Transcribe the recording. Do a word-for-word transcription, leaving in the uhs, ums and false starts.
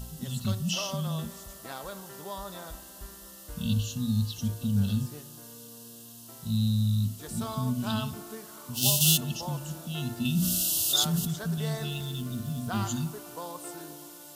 Nieskończoność miałem w dłoniach. Jeszcze raz przed kamerą. Gdzie są tamtych chłopców oczy? Strach przed wielkim, zachwyt bosy.